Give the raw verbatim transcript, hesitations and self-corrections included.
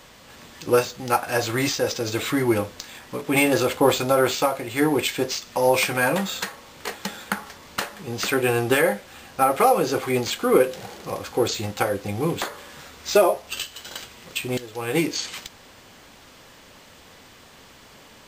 less not as recessed as the freewheel. What we need is, of course, another socket here which fits all Shimanos. Insert it in there. Now the problem is if we unscrew it, well, of course the entire thing moves. So what you need is one of these.